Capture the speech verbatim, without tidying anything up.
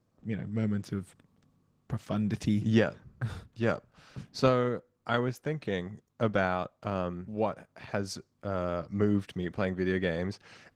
you know, moment of profundity. Yeah. Yeah. So I was thinking about um, what has uh, moved me playing video games.